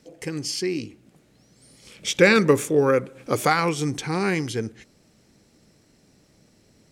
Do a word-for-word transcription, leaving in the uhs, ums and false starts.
can see. Stand before it a thousand times and